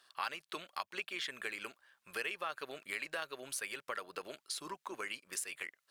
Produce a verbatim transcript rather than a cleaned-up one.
அனைத்தும் அப்ளிகேஷன்களிலும் விரைவாகவும் எளிதாகவும் செயல்பட உதவும் சுருக்கு வழி விசைகள்.